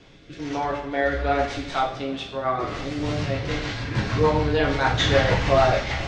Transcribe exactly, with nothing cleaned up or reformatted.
From North America, two top teams from England, I think. Go over there and match there, but